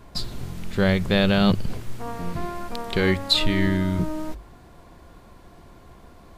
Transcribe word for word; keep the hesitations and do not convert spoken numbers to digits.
Drag that out. Go to